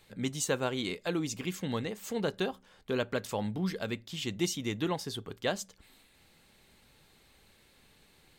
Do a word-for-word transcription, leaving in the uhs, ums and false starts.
Mehdi Savary et Aloïs Griffon-Monet, fondateurs de la plateforme Bouge avec qui j'ai décidé de lancer ce podcast.